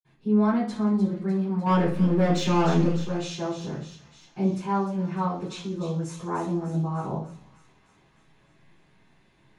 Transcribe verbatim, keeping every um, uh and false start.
He wanted Tonya to bring him water from the red jar and a fresh shelter, and tell him how the Chivo was thriving on the bottle.